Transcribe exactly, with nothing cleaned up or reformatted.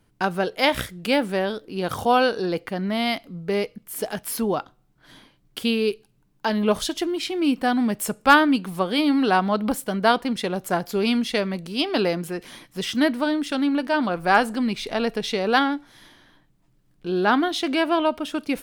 אבל איך גבר יכול לקנא בצעצוע? כי אני לא חושבת שמישהי מאיתנו מצפה מגברים לעמוד בסטנדרטים של הצעצועים שהם מגיעים אליהם. זה, זה שני דברים שונים לגמרי. ואז גם נשאלת השאלה, למה שגבר לא פשוט